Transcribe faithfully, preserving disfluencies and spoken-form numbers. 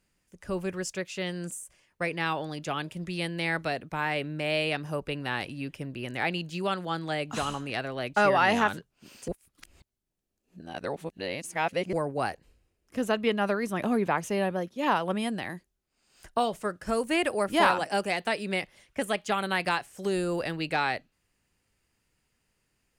the COVID restrictions. Right now, only John can be in there, but by May, I'm hoping that you can be in there. I need you on one leg, John on the other leg. Oh, I have another days. Or what? Because that'd be another reason. Like, oh, are you vaccinated? I'd be like, yeah, let me in there. Oh, for COVID or for yeah. like? Okay, I thought you meant because like John and I got flu and we got